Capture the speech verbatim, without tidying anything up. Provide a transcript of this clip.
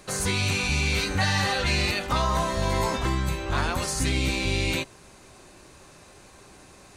Seeing Valley home, I was seeing